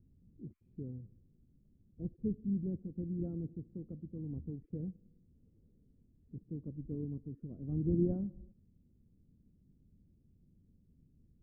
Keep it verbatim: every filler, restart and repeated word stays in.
už po třetí dnes otevíráme šestou kapitolu Matouše, šestou kapitolu Matoušova evangelia.